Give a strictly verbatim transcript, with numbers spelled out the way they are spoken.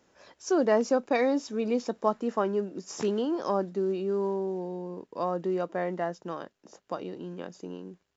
So does your parents really supportive on you singing or do you or do your parent does not support you in your singing